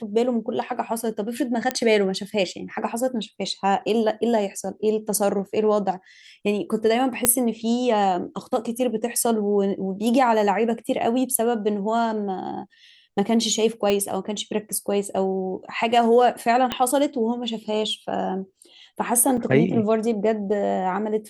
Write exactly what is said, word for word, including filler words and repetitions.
ياخد باله من كل حاجه حصلت. طب افرض ما خدش باله، ما شافهاش، يعني حاجه حصلت ما شافهاش، ها، ايه اللي ايه اللي هيحصل؟ ايه التصرف؟ ايه الوضع؟ يعني كنت دايما بحس ان في آه، اخطاء كتير بتحصل، و- وبيجي على لعيبه كتير قوي بسبب ان هو ما ما كانش شايف كويس، او ما كانش بيركز كويس، او حاجه هو فعلا حصلت وهو ما شافهاش. ف فحاسه ان تقنيه حقيقي. الفار دي بجد آه، عملت